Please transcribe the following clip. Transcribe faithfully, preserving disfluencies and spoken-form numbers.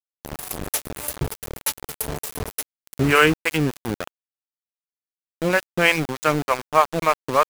여인 책임있습니다. 국내 최인 무장 정파 해마스와